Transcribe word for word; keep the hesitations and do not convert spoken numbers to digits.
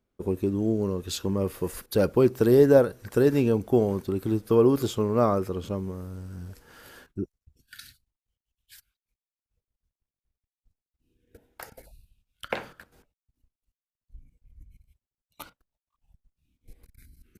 qualcheduno che secondo me fa, cioè poi il trader, il trading è un conto, le criptovalute sono un altro, insomma. eh.